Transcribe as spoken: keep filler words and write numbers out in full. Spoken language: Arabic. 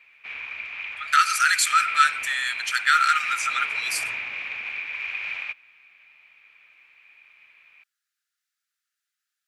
كنت عايز اسالك سؤال بقى، انت بتشجعي الاهلي ولا الزمالك في مصر؟